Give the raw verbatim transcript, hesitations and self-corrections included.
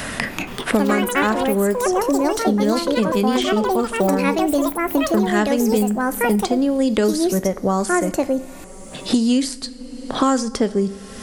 For months afterwards, to milk in any shape or form, from having been continually dosed with it while sick. He used positively